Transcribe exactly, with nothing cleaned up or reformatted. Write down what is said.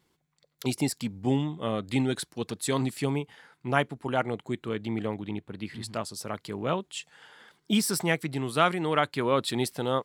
истински бум, дино-експлоатационни филми, най-популярни от които е един милион години преди Христа mm-hmm. с Ракел Уелч и с някакви динозаври, но Ракел Уелч е наистина